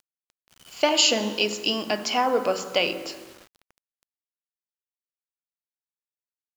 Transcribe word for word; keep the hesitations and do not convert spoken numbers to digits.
Fashion is in a terrible state.